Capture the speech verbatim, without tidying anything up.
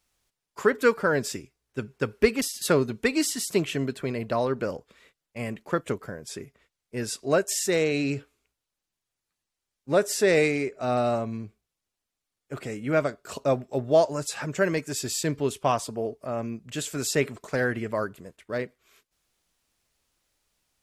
cryptocurrency, the, the biggest, so the biggest distinction between a dollar bill and cryptocurrency is, let's say, let's say, um, okay, you have a, a, a wall. Let's, I'm trying to make this as simple as possible, um, just for the sake of clarity of argument, right?